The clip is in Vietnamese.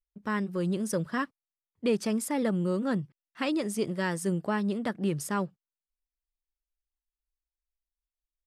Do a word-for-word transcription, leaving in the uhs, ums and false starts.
pan với những giống khác. Để tránh sai lầm ngớ ngẩn, hãy nhận diện gà rừng qua những đặc điểm sau.